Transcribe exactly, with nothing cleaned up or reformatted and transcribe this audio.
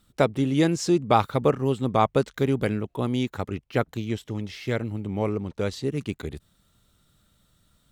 تبدیلیَن سۭتۍ باخبر روزنہٕ باپتھ کٔرِو بین الاقوٲمی خبرٕ چیک یُس تُہنٛدۍ شیئرَن ہُنٛد مۄل مُتٲثِر ہٮ۪کہِ کٔرِتھ۔